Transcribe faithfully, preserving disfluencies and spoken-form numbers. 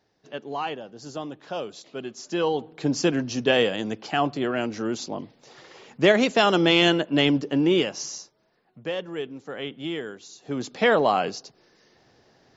at Lydda. This is on the coast, but it's still considered Judea, in the county around Jerusalem. There he found a man named Aeneas, bedridden for eight years, who was paralyzed.